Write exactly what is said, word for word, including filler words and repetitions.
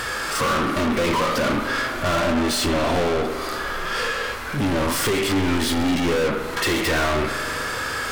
firm and bankrupt them. Uh, and this, you know, whole, you know, fake news media takedown